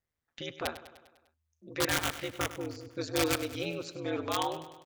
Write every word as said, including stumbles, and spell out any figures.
pipa, empinava pipa com, com os meus amiguinhos, com meu irmão.